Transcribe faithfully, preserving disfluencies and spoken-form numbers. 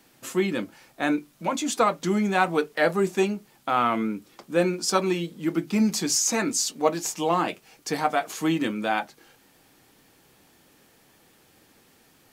freedom. And once you start doing that with everything, um, then suddenly you begin to sense what it's like to have that freedom, that